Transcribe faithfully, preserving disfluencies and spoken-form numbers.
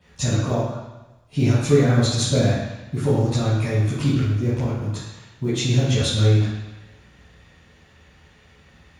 Ten o'clock. He had three hours to spare before the time came for keeping the appointment, which he had just made.